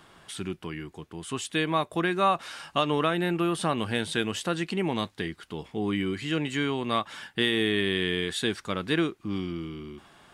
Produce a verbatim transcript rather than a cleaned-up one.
するということ、そしてまあこれがあの来年度予算の編成の下敷きにもなっていくという非常に重要な、えー、政府から出る